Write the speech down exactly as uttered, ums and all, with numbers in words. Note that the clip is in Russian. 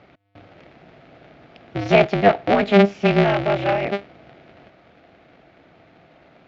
Я тебя очень сильно обожаю.